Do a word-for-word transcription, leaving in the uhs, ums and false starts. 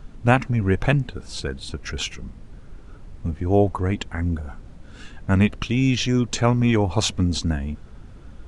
That me repenteth, said Sir Tristram, of your great anger. An it please you, tell me your husband's name.